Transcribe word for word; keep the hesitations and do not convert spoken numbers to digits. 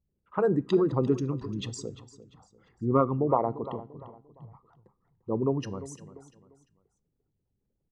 하는 느낌을 던져주는 분이셨어요. 음악은 뭐 말할 것도 없고 너무너무 좋아했습니다.